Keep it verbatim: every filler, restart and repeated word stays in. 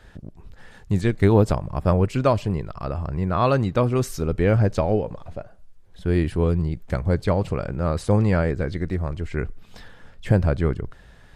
你这给我找麻烦，我知道是你拿的哈，你拿了你到时候死了别人还找我麻烦，所以说你赶快交出来。那 Sonia 也在这个地方就是劝他舅舅。